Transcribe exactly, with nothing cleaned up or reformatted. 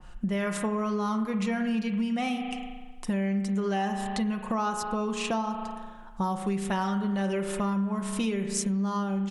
Therefore a longer journey did we make. Turned to the left and a crossbow shot. Off we found another far more fierce and large.